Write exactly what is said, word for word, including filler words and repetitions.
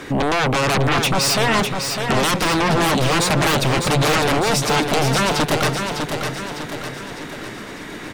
много рабочей силы, для этого нужно ее собрать в определенном месте и сделать это как